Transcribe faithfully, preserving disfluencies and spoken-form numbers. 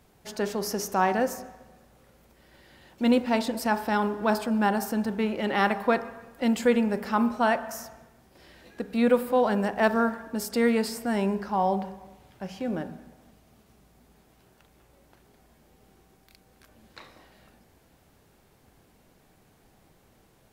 interstitial cystitis. Many patients have found Western medicine to be inadequate in treating the complex, the beautiful, and the ever mysterious thing called a human.